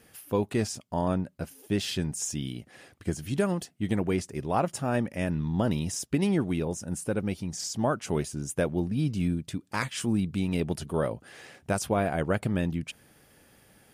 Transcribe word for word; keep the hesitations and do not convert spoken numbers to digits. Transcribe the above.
Focus on efficiency, because if you don't, you're going to waste a lot of time and money spinning your wheels instead of making smart choices that will lead you to actually being able to grow. That's why I recommend you